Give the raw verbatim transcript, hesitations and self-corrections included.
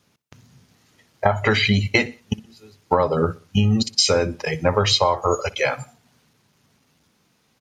After she hit Eames' brother, Eames said they never saw her again.